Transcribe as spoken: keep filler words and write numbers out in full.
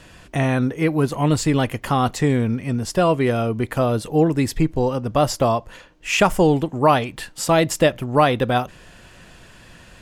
And it was honestly like a cartoon in the Stelvio, because all of these people at the bus stop shuffled right, sidestepped right about